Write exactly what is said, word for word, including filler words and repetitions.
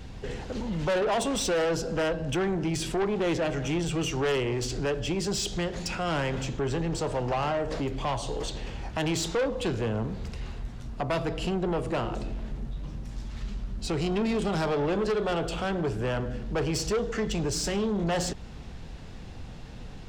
But it also says that during these forty days after Jesus was raised, that Jesus spent time to present himself alive to the apostles. And he spoke to them about the kingdom of God. So he knew he was going to have a limited amount of time with them, but he's still preaching the same message